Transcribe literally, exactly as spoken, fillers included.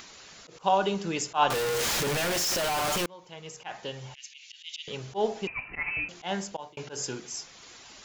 According to his father, the Marist table tennis captain has been diligent in both his and sporting pursuits.